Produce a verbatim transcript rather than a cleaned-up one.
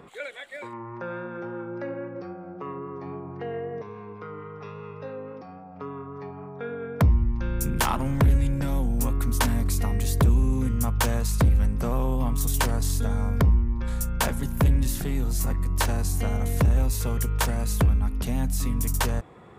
Get it, back in. I don't really know what comes next. I'm just doing my best, even though I'm so stressed out. Everything just feels like a test that I fail, so depressed when I can't seem to get